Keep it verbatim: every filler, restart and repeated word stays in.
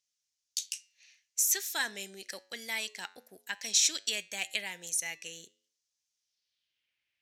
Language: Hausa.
Siffa mai miƙaƙƙun layuka uku akan shuɗiyar da'ira mai zagaye.